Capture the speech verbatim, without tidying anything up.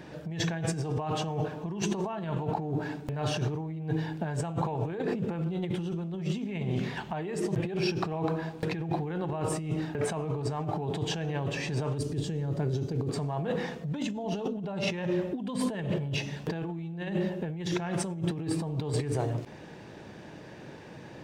mieszkańcy zobaczą rusztowania wokół naszych ruin zamkowych i pewnie niektórzy będą zdziwieni. A jest to pierwszy krok w kierunku renowacji całego zamku, otoczenia, oczywiście zabezpieczenia, a także tego, co mamy. Być może uda się udostępnić te ruiny mieszkańcom i turystom do zwiedzania.